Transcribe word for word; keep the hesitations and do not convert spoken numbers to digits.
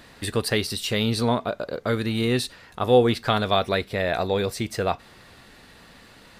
musical taste has changed a lot uh, over the years. I've always kind of had like a, a loyalty to that